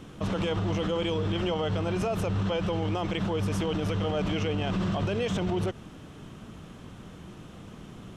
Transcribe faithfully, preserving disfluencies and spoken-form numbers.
Как я уже говорил, ливневая канализация, поэтому нам приходится сегодня закрывать движение, а в дальнейшем будет закрывать.